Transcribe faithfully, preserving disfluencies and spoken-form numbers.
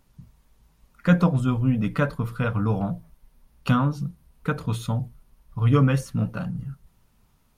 quatorze rue des quatre Frères Laurent, quinze, quatre cents, Riomès-Montagne